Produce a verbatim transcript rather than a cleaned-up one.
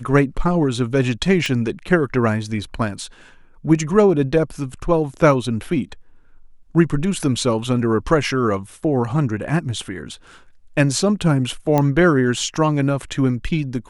great powers of vegetation that characterize these plants, which grow at a depth of twelve thousand feet, reproduce themselves under a pressure of four hundred atmospheres, and sometimes form barriers strong enough to impede the